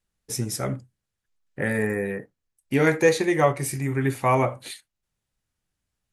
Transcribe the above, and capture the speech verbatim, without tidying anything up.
assim, sabe? É, e eu até achei legal que esse livro ele fala